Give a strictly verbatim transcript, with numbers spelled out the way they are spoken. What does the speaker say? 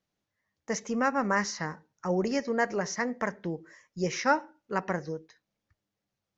T'estimava massa, hauria donat la sang per tu, i això l'ha perdut.